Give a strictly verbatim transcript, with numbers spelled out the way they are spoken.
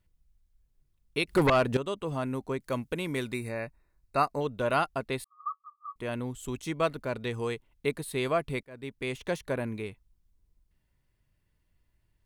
ਇੱਕ ਵਾਰ ਜਦੋਂ ਤੁਹਾਨੂੰ ਕੋਈ ਕੰਪਨੀ ਮਿਲਦੀ ਹੈ, ਤਾਂ ਉਹ ਦਰਾਂ ਅਤੇ ਸਮਝੌਤਿਆਂ ਨੂੰ ਸੂਚੀਬੱਧ ਕਰਦੇ ਹੋਏ ਇੱਕ ਸੇਵਾ ਠੇਕਾ ਦੀ ਪੇਸ਼ਕਸ਼ ਕਰਨਗੇ।